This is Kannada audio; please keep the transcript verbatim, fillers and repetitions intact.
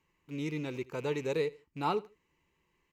ನೀರಿನಲ್ಲಿ ಕದಡಿದರೆ ನಾಲ್ಕ್